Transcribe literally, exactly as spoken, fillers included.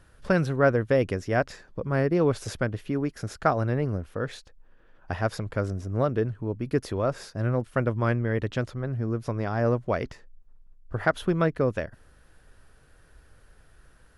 Plans are rather vague as yet, but my idea was to spend a few weeks in Scotland and England first. I have some cousins in London who will be good to us, and an old friend of mine married a gentleman who lives on the Isle of Wight. Perhaps we might go there.